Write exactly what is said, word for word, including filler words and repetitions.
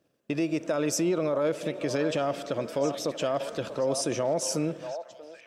Die Digitalisierung eröffnet gesellschaftlich und volkswirtschaftlich große Chancen.